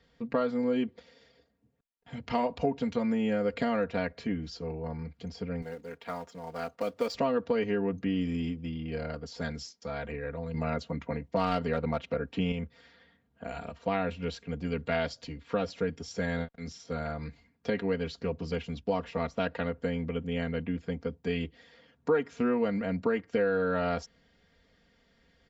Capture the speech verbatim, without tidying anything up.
surprisingly potent on the uh, the counterattack too. So um, considering their their talents and all that, but the stronger play here would be the the uh, the Sens side here at only minus one twenty-five. They are the much better team. Uh, the Flyers are just going to do their best to frustrate the Sens, um, take away their skill positions, block shots, that kind of thing. But in the end, I do think that they break through and and break their uh,